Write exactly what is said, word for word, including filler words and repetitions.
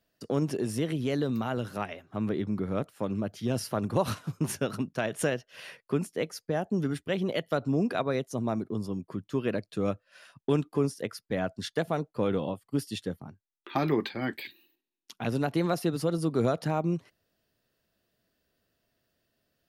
Und serielle Malerei haben wir eben gehört von Matthias van Gogh, unserem Teilzeit-Kunstexperten. Wir besprechen Edvard Munch, aber jetzt nochmal mit unserem Kulturredakteur und Kunstexperten Stefan Koldorf. Grüß dich, Stefan. Hallo, Tag. Also nach dem, was wir bis heute so gehört haben,